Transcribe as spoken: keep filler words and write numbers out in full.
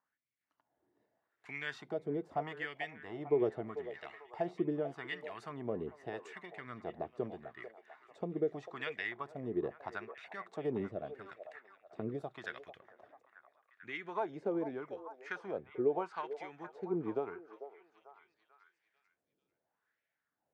국내 시가총액 삼 위 기업인 네이버가 젊어집니다. 팔십일 년생인 여성 임원이 새 최고 경영자로 낙점됐는데요. 천구백구십구 년 네이버 창립 이래 가장 파격적인 인사라는 평가입니다. 장규석 기자가 보도합니다. 네이버가 이사회를 열고 최수연 글로벌 사업지원부 책임 리더를